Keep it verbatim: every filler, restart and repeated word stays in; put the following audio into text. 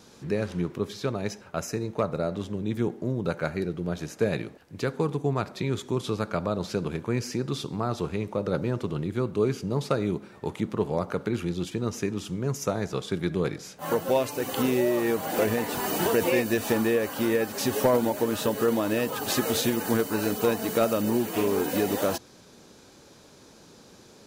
dez mil profissionais a serem enquadrados no nível um da carreira do magistério. De acordo com Martim, os cursos acabaram sendo reconhecidos, mas o reenquadramento do nível dois não saiu, o que provoca prejuízos financeiros mensais aos servidores. A proposta que a gente pretende defender aqui é de que se forme uma comissão permanente, se possível com representante de cada núcleo de educação.